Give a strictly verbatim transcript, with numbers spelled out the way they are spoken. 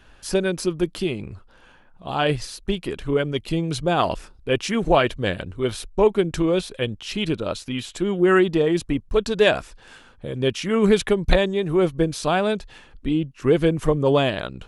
sentence of the king. I speak it, who am the king's mouth, that you, white man, who have spoken to us and cheated us these two weary days, be put to death, and that you, his companion, who have been silent, be driven from the land.